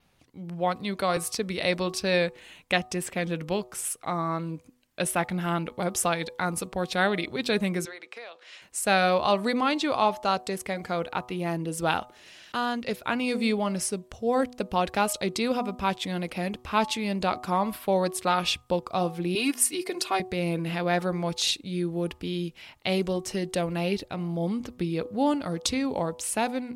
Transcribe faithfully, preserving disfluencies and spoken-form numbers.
want you guys to be able to get discounted books on a secondhand website and support charity, which I think is really cool. So I'll remind you of that discount code at the end as well. And if any of you want to support the podcast, I do have a Patreon account, patreon.com forward slash book of leaves. You can type in however much you would be able to donate a month, be it one or two or seven